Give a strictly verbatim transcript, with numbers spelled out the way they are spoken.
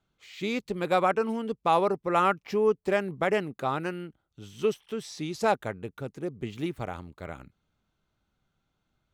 شیٖتھ میگاواٹن ہُنٛد power plant چھُ ترٛٮ۪ن بڑٮ۪ن کانَن زُس تہٕ سیسا کڑنہٕ خٲطرٕ بجلی فراہم کران۔